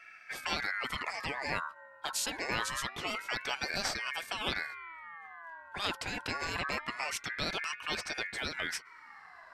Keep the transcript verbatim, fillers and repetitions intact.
stated with an underline that symbolizes a plea for demolition of authority. We have talked a lot about the most debatable question of dreamers.